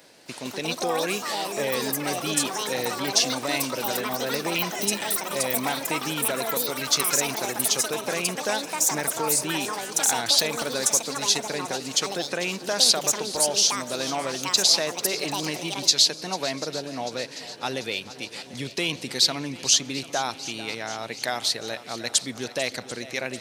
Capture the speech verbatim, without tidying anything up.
I contenitori, eh, lunedì eh, dieci novembre dalle nove alle venti, eh, martedì dalle quattordici e trenta alle diciotto e trenta, mercoledì eh, sempre dalle quattordici e trenta alle diciotto e trenta, sabato prossimo dalle nove alle diciassette e lunedì diciassette novembre dalle nove alle venti. Gli utenti che saranno impossibilitati a recarsi all'ex biblioteca per ritirare i